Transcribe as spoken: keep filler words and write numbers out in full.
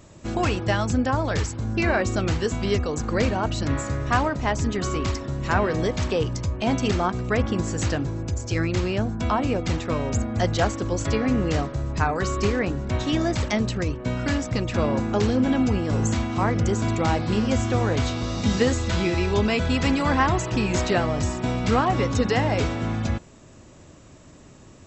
forty thousand dollars. Here are some of this vehicle's great options: power passenger seat, power lift gate, anti-lock braking system, steering wheel audio controls, adjustable steering wheel, power steering, keyless entry, cruise control, aluminum wheels, hard disk drive media storage. This beauty will make even your house keys jealous. Drive it today.